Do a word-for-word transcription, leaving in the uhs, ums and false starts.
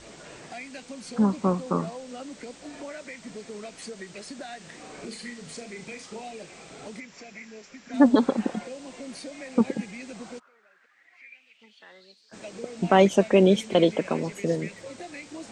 Ainda a condição do produtor rural lá no campo mora bem, porque o produtor rural precisa vir para a cidade, os filhos precisam vir para a escola, alguém precisa vir no hospital. Então, uma condição melhor de vida para o produtor rural. バイ食にしたりとかもするんです。